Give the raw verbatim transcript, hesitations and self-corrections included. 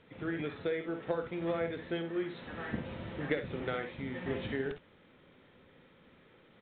Three LeSabre parking light assemblies. We've got some nice users here.